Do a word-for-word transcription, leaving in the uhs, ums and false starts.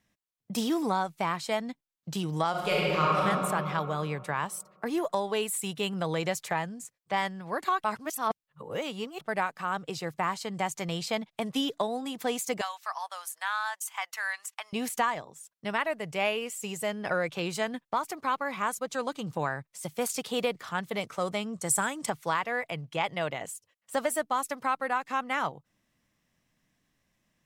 Do you love fashion? Do you love getting compliments on how well you're dressed? Are you always seeking the latest trends? Then we're talking Uniqlo dot com is your fashion destination and the only place to go for all those nods, head turns, and new styles. No matter the day, season, or occasion, Boston Proper has what you're looking for. Sophisticated, confident clothing designed to flatter and get noticed. So visit Boston Proper dot com now.